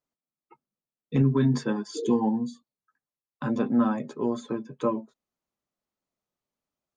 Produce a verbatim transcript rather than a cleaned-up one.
In winter, storms, and at night also the dogs.